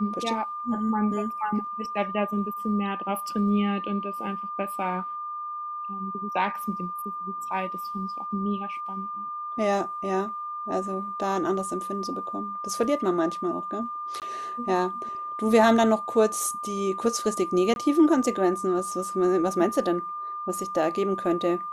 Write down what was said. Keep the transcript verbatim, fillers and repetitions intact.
Ja, dass man, dass man sich da wieder so ein bisschen mehr drauf trainiert und das einfach besser, ähm, wie du sagst, mit dem Gefühl für die Zeit, das finde ich auch mega spannend. Ja, ja. Also da ein anderes Empfinden zu bekommen. Das verliert man manchmal auch, gell? Ja. Du, wir haben dann noch kurz die kurzfristig negativen Konsequenzen. Was, was, was meinst du denn, was sich da ergeben könnte?